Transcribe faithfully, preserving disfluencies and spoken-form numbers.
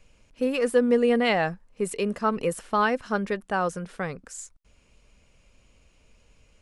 He is a millionaire. His income is five hundred thousand francs.